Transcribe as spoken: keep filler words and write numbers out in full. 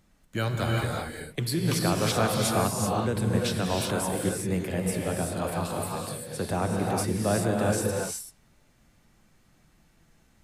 Björn, danke. Im Süden des Gazastreifens warten hunderte Menschen darauf, dass Ägypten den Grenzübergang Rafah öffnet. Seit Tagen gibt es Hinweise, dass